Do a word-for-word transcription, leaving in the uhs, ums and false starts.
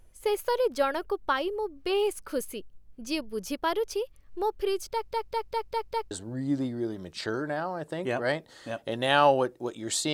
ଶେଷରେ ଜଣକୁ ପାଇ ମୁଁ ବେଶ୍ ଖୁସି, ଯିଏ ବୁଝିପାରୁଛି ମୋ fridge ଟାକ୍ ଟାକ୍ ଟାକ୍ ଟାକ୍ ଟାକ୍ ଟାକ୍ is really really mature now, I think, yep. right? Yep. And now what what you're seeing